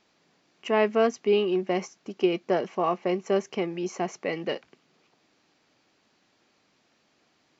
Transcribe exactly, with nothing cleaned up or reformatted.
drivers being investigated for offences can be suspended